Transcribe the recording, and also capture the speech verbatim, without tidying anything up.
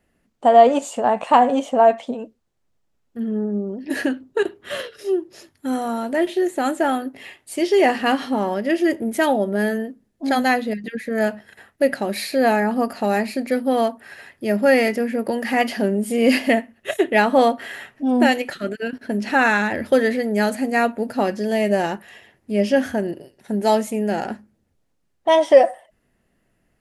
大家一起来看，一起来评。嗯，啊，但是想想，其实也还好，就是你像我们上嗯大学，就是会考试啊，然后考完试之后也会就是公开成绩，然后那嗯你考得很差，或者是你要参加补考之类的，也是很很糟心的。但是